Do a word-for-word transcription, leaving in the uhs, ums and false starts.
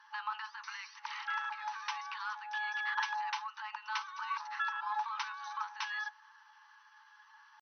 Wenn man das erblickt, Gefühl ist krase Kick, ein Jab und eine Nase bricht. Zum Opfer wirft es fast in sich.